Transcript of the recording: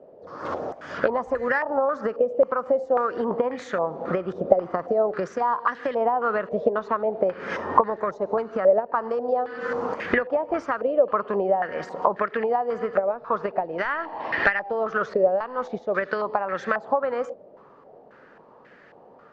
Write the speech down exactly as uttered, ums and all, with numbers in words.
En asegurarnos de que este proceso intenso de digitalización, que se ha acelerado vertiginosamente como consecuencia de la pandemia, lo que hace es abrir oportunidades, oportunidades de trabajos de calidad para todos los ciudadanos y sobre todo para los más jóvenes,